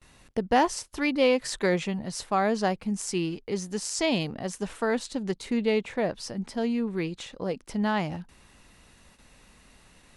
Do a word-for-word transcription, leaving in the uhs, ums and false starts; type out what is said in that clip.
The best three-day excursion, as far as I can see, is the same as the first of the two-day trips until you reach Lake Tenaya.